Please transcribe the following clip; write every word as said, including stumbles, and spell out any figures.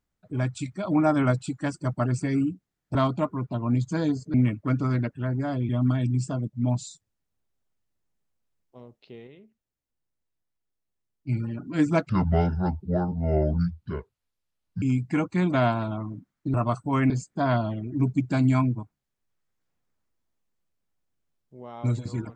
La chica, una de las chicas que aparece ahí, la otra protagonista es en el cuento de la criada, se llama Elizabeth Moss. Ok. Eh, es la que más recuerdo ahorita. Y creo que la trabajó en esta Lupita Nyong'o. No Wow, sé si la no,